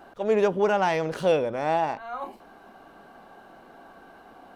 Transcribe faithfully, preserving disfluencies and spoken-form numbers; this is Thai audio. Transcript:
ก็ไม่รู้จะพูดอะไรมันเขินนะ